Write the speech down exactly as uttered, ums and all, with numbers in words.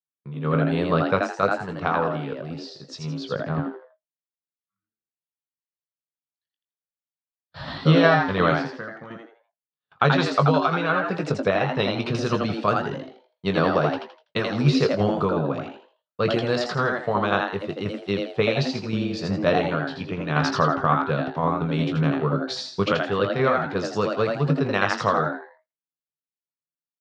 You know what I mean? Like that's that's the mentality, at least it seems right now. Yeah. Anyway, that's a fair point. I just well, I mean, I don't think it's a bad thing because it'll be funded. You know, like at least it won't go away. Like in this current format, if if if fantasy leagues and betting are keeping NASCAR propped up on the major networks, which I feel like they are, because like like look at the NASCAR